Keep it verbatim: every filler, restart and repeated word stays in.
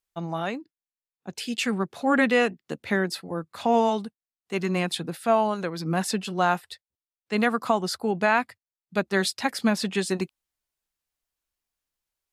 online. A teacher reported it. The parents were called. They didn't answer the phone. There was a message left. They never called the school back, but there's text messages indicating